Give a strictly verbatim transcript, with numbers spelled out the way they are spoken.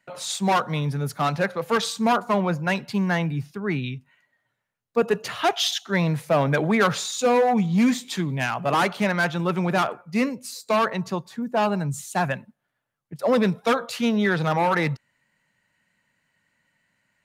smart means in this context, but first smartphone was nineteen ninety-three. But the touchscreen phone that we are so used to now that I can't imagine living without didn't start until two thousand seven. It's only been thirteen years and I'm already